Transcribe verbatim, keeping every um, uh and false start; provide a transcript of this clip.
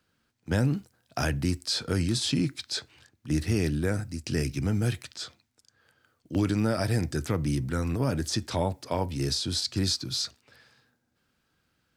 Men er ditt øye sykt, blir hele ditt legeme mørkt. Ordene er hentet fra Bibelen og er et sitat av Jesus Kristus.